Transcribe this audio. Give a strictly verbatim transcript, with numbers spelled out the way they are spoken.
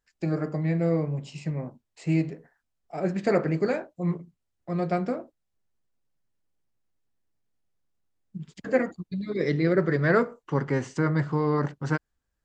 Te lo recomiendo muchísimo. Sí, te- ¿has visto la película? ¿O, o no tanto? Yo te recomiendo el libro primero porque está mejor, o sea,